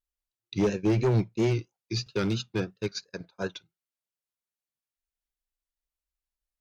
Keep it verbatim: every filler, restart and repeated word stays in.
Die Erwägung D ist ja nicht mehr im Text enthalten.